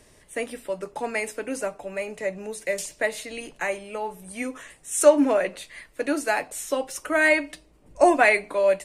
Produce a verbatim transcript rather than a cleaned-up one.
Thank you for the comments. For those that commented, most especially, I love you so much. For those that subscribed, oh my god,